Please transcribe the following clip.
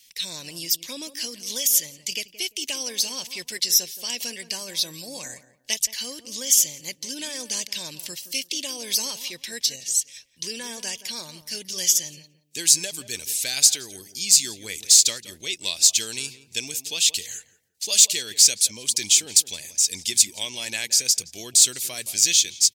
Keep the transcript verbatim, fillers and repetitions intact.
com and use promo code LISTEN to get fifty dollars off your purchase of five hundred dollars or more. That's code LISTEN at Blue Nile dot com for fifty dollars off your purchase. Blue Nile dot com, code LISTEN. There's never been a faster or easier way to start your weight loss journey than with PlushCare. PlushCare accepts most insurance plans and gives you online access to board-certified physicians